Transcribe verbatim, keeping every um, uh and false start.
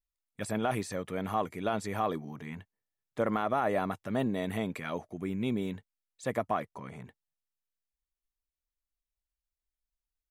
ja sen lähiseutujen halki Länsi-Hollywoodiin törmää vääjäämättä menneen henkeä uhkuviin nimiin sekä paikkoihin.